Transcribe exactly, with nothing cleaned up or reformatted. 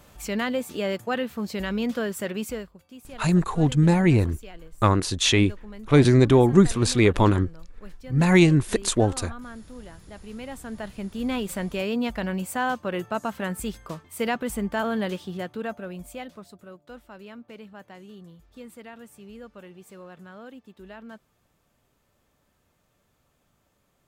y adecuar el funcionamiento del servicio de justicia. I'm called Marion, answered she, closing the door ruthlessly upon him. Marion Fitzwalter. La primera santa argentina y santiagueña canonizada por el Papa Francisco, será presentado en la legislatura provincial por su productor Fabián Pérez Battaglini, quien será recibido por el vicegobernador y titular natural